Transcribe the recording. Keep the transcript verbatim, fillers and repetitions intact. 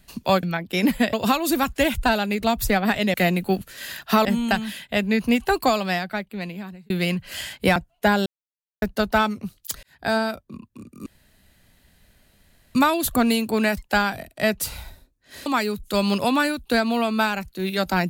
oikeinkin. Halusivat tehtailla niitä lapsia vähän enemmän, niin kuin halusivat, että, mm. että nyt niitä on kolme ja kaikki meni ihan hyvin. Ja tällä, tota, ö, mä uskon niin kuin, että, että oma juttu on mun oma juttu ja mulla on määrätty jotain